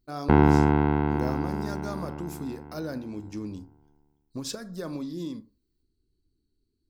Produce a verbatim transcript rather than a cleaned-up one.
Nanguzi ng'amannya ge amatuufu ye Allan Mujuni, musajja muyimbi.